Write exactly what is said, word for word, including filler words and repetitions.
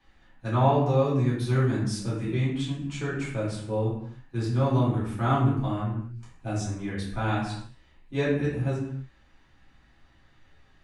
And although the observance of the ancient church festival is no longer frowned upon, as in years past, yet it has